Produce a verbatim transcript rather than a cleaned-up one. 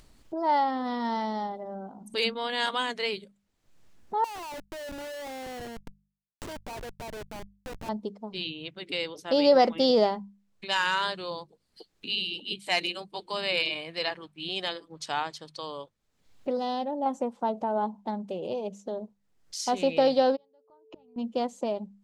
Claro. Fuimos nada más Andrés y yo. Ay, qué bien. Sí, claro, claro, claro. Romántica. Sí, porque vos Y sabéis cómo es. divertida. Claro. Y, y salir un poco de, de la rutina, los muchachos, todo. Claro, le hace falta bastante eso. Así estoy Sí. yo viendo con qué, ni qué hacer.